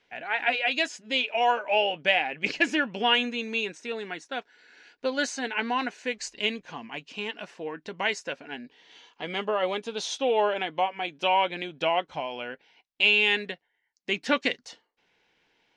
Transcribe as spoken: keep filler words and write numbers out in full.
And I, I, I guess they are all bad because they're blinding me and stealing my stuff. But listen, I'm on a fixed income. I can't afford to buy stuff. And I remember I went to the store and I bought my dog a new dog collar and they took it.